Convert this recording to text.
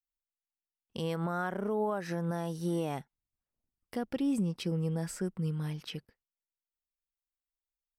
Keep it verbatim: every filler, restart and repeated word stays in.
«И мороженое!» — капризничал ненасытный мальчик.